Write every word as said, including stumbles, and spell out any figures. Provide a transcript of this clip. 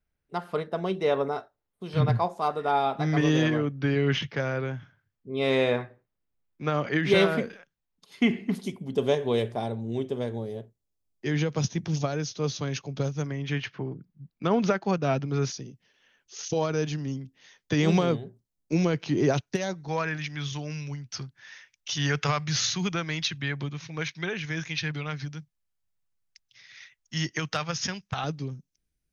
na frente da mãe dela, na, sujando a calçada da, da casa Meu dela. Deus, cara. É. Não, eu E aí eu já, fico- fiquei com muita vergonha, cara, muita vergonha. eu já passei por várias situações completamente, tipo, não desacordado, mas assim, fora de mim. Tem uma, Uhum. uma que até agora eles me zoam muito, que eu tava absurdamente bêbado, foi uma das primeiras vezes que a gente bebeu na vida. E eu tava sentado.